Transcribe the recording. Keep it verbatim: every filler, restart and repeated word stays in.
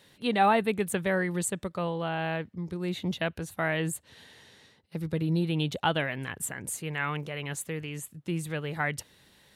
You know, I think it's a very reciprocal uh, relationship as far as everybody needing each other in that sense, you know, and getting us through these these really hard times.